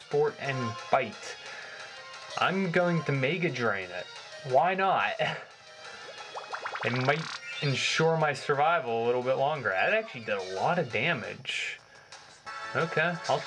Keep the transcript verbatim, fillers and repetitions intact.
sport, and bite. I'm going to Mega Drain it. Why not? It might ensure my survival a little bit longer. That actually did a lot of damage. Okay, I'll